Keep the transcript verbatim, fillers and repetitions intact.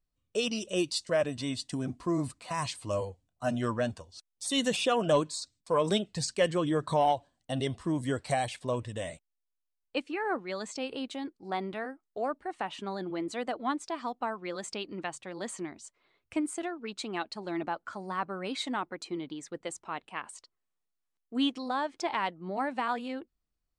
eighty-eight strategies to improve cash flow on your rentals. See the show notes for a link to schedule your call and improve your cash flow today. If you're a real estate agent, lender, or professional in Windsor that wants to help our real estate investor listeners, consider reaching out to learn about collaboration opportunities with this podcast. We'd love to add more value